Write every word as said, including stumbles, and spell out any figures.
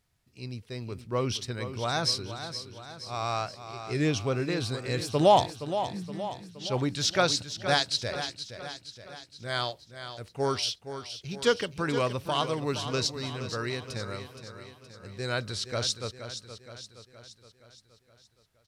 anything with rose-tinted glasses, uh, it is what it is. It's the law. So we discussed that stage. Now, of course, he took it pretty well. The father was listening and very attentive. And then I discussed the